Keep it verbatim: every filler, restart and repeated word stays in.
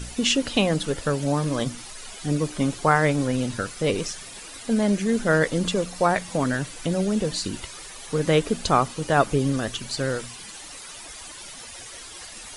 He shook hands with her warmly and looked inquiringly in her face, and then drew her into a quiet corner in a window seat, where they could talk without being much observed.